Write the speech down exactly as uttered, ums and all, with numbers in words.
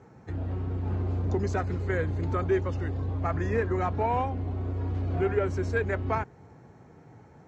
Le commissaire fin fait, fin tendez parce que, pas oublier, le rapport de l'U L C C n'est pas